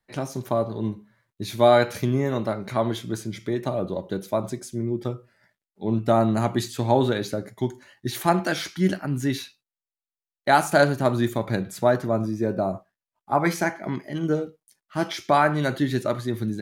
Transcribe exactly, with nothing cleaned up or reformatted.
Klassenfahrt und ich war trainieren und dann kam ich 'n bisschen später, also ab der zwanzigsten Minute und dann habe ich zu Hause echt halt geguckt. Ich fand das Spiel an sich erste Halbzeit haben sie verpennt, zweite waren sie sehr da. Aber ich sage, am Ende hat Spanien natürlich jetzt abgesehen von dieser